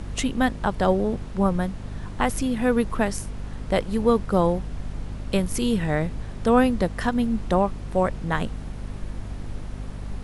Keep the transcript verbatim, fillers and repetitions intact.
treatment of the old woman, I see her request that you will go and see her during the coming dark fortnight.